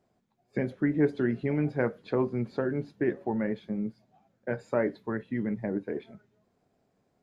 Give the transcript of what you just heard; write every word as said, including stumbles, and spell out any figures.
Since prehistory, humans have chosen certain spit formations as sites for human habitation.